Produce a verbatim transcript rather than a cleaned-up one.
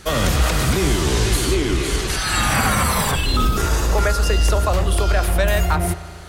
News. Começa essa edição falando sobre a fé, a